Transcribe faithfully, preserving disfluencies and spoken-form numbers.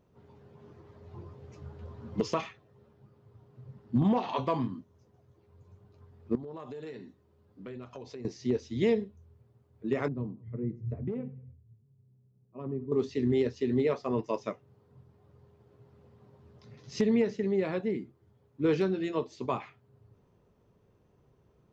بصح معظم المناضلين بين قوسين السياسيين اللي عندهم حرية التعبير راهم يقولوا سلمية سلمية وسننتصر. سلمية سلمية هذه لو جون اللي نوض الصباح